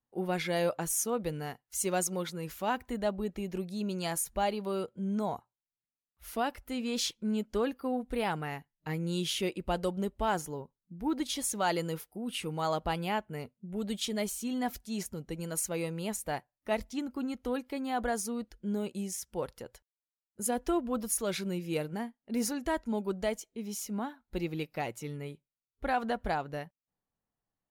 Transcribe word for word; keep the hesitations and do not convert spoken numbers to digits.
Уважаю особенно, всевозможные факты, добытые другими, не оспариваю, но... Факты — вещь не только упрямая, они еще и подобны пазлу. Будучи свалены в кучу, малопонятны, будучи насильно втиснуты не на свое место, картинку не только не образуют, но и испортят. Зато будут сложены верно, результат могут дать весьма привлекательный. Правда-правда.